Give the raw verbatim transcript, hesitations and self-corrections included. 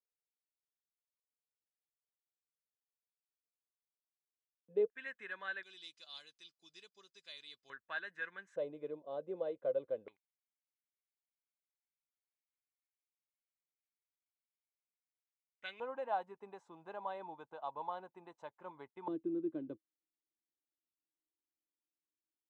നെപ്പിലെ തിരമാലകളിലേക്ക് ആഴത്തിൽ കുതിരപ്പുറത്ത് കയറിയപ്പോൾ പല ജർമ്മൻ സൈനികരും ആദ്യമായി കടൽ കണ്ടു. തങ്ങളുടെ രാജ്യത്തിന്റെ സുന്ദരമായ മുഖത്ത് അപമാനത്തിന്റെ ചക്രം വെട്ടിമാറ്റുന്നത് കണ്ട